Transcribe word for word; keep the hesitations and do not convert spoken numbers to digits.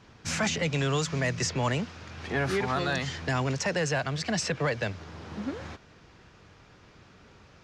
Fresh egg noodles we made this morning. Beautiful, Beautiful. aren't they? Now I'm going to take those out and I'm just going to separate them. Mm-hmm.